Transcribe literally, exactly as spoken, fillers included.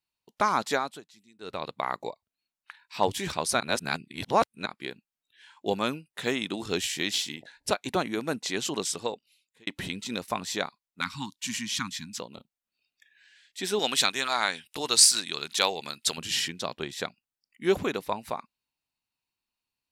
大家最津津乐道的八卦，好聚好散那是哪一段那边？我们可以如何学习，在一段缘分结束的时候，可以平静的放下，然后继续向前走呢？其实我们想恋爱，多的是有人教我们怎么去寻找对象、约会的方法。